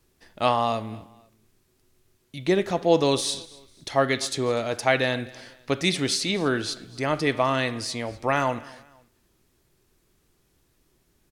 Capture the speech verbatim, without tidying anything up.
Um, you get a couple of those targets to a, a tight end, but these receivers, Deontay Vines, you know, Brown,